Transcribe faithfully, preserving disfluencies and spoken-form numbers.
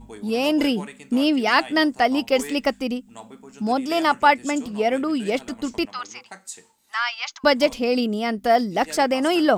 ಏನ್ರಿ ನೀವ್ ಯಾಕ್ ನನ್ ತಲಿ ಕೆಡ್ಸ್ಲಿಕತ್ತೀರಿ? ಮೊದ್ಲಿನ ಅಪಾರ್ಟ್ಮೆಂಟ್ ಎರಡೂ ಎಷ್ಟ್ ತುಟ್ಟಿ ತೋರ್ಸಿರಿ. ನಾ ಎಷ್ಟ್ ಬಜೆಟ್ ಹೇಳಿನಿ ಅಂತ ಲಕ್ಷ್ ಅದೇನೋ ಇಲ್ಲೋ.